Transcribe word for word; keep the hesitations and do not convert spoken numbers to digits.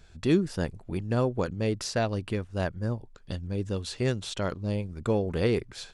do think we know what made Sally give that milk and made those hens start laying the gold eggs.